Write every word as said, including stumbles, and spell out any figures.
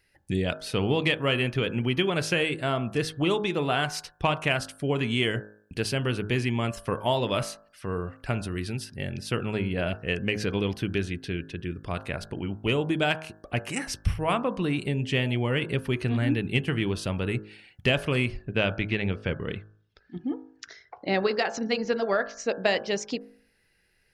Yeah, so we'll get right into it. And we do want to say um, this will be the last podcast for the year. December is a busy month for all of us for tons of reasons, and certainly uh, it makes it a little too busy to to do the podcast. But we will be back, I guess, probably in January if we can mm-hmm. land an interview with somebody. Definitely the beginning of February. Mm-hmm. And we've got some things in the works, but just keep